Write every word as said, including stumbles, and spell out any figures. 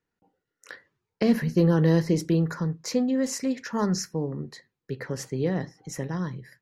Everything on Earth is being continuously transformed because the Earth is alive.